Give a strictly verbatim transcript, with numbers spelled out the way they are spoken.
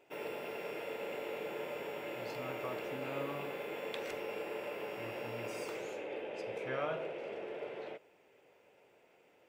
einfach hier verkehrt.